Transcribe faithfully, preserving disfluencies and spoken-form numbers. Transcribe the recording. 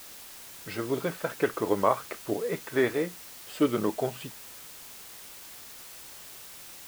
Je voudrais faire quelques remarques pour éclairer ceux de nos concitoyens